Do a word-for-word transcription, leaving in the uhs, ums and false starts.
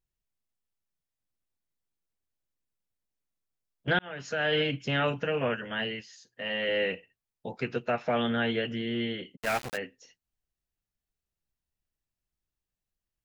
Não, isso aí tinha outra loja, mas é, o que tu tá falando aí é de, de outlet.